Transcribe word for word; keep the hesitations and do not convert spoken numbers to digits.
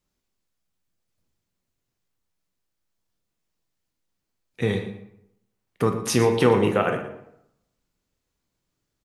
ええ、どっちも興味がある。